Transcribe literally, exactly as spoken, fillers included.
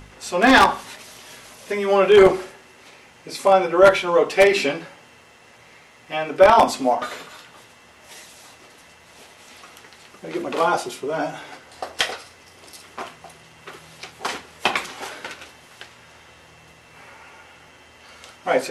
So now, the thing you want to do is find the direction of rotation and the balance mark. I gotta get my glasses for that. All right. So